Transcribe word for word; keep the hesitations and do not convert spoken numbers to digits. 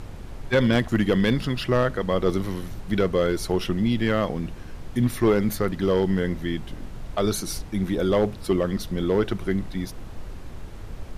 Sehr merkwürdiger Menschenschlag, aber da sind wir wieder bei Social Media und Influencer, die glauben irgendwie, alles ist irgendwie erlaubt, solange es mir Leute bringt, die es